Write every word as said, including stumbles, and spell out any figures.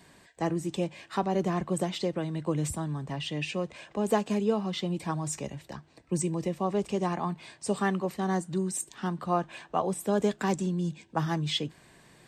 در روزی که خبر درگذشت ابراهیم گلستان منتشر شد، با زکریا هاشمی تماس گرفتم. روزی متفاوت که در آن سخن گفتن از دوست، همکار و استاد قدیمی و همیشگی.